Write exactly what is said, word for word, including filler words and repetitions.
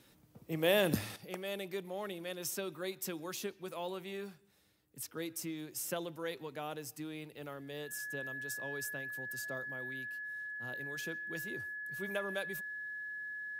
Amen. Amen and good morning. Man, it's so great to worship with all of you. It's great to celebrate what God is doing in our midst, and I'm just always thankful to start my week uh, in worship with you. If we've never met before,